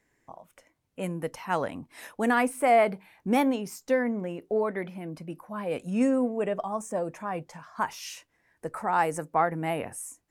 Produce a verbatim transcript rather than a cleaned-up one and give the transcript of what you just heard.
in the telling. When I said many sternly ordered him to be quiet, you would have also tried to hush the cries of Bartimaeus.